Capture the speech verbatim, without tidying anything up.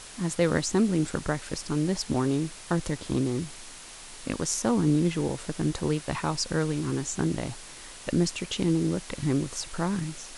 As they were assembling for breakfast on this morning, Arthur came in. It was so unusual for them to leave the house early on a Sunday that Mister Channing looked at him with surprise.